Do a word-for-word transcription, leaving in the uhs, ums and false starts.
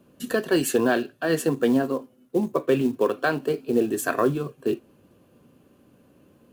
La música tradicional ha desempeñado un papel importante en el desarrollo de